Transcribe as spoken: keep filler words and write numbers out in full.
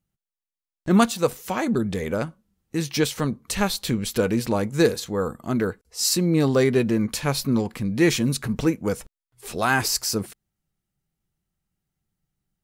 And much of the fiber data is just from test tube studies like this, where under simulated intestinal conditions, complete with flasks of